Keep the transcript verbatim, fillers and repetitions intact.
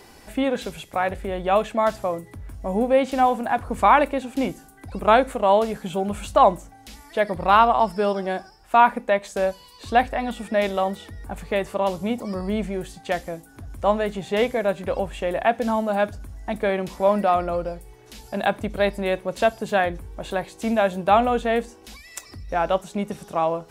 Virussen verspreiden via jouw smartphone. Maar hoe weet je nou of een app gevaarlijk is of niet? Gebruik vooral je gezonde verstand. Check op rare afbeeldingen, vage teksten, slecht Engels of Nederlands en vergeet vooral ook niet om de reviews te checken. Dan weet je zeker dat je de officiële app in handen hebt en kun je hem gewoon downloaden. Een app die pretendeert WhatsApp te zijn, maar slechts tienduizend downloads heeft, ja, dat is niet te vertrouwen.